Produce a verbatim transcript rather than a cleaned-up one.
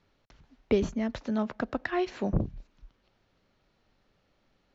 песня обстановка по кайфу